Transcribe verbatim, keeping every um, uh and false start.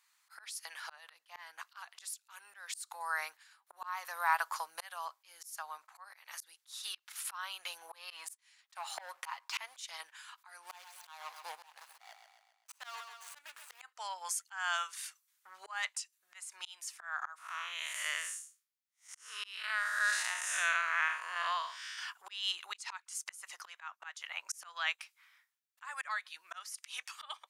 personhood, again, uh, just underscoring why the radical middle is so important. As we keep finding ways to hold that tension, our lifestyles will benefit. So some examples of what this means for our families. We we talked specifically about budgeting. So like, I would argue most people